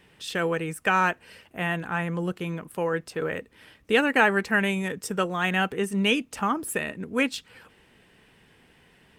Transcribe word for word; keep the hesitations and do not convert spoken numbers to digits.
show what he's got, and I am looking forward to it. The other guy returning to the lineup is Nate Thompson, which